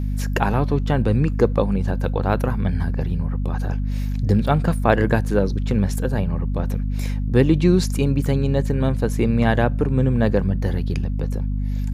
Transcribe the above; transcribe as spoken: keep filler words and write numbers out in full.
ቃላቶቿን በሚገባ ሁኔታ ተቆጣጥራ መናገር ይኖርባታል። ድምጿን ከፍ አድርጋ ትዕዛዞችን መስጠት አይኖርባትም። በልጅ ውስጥ የእምቢተኝነትን መንፈስ የሚያዳብር ምንም ነገር መደረግ የለበትም።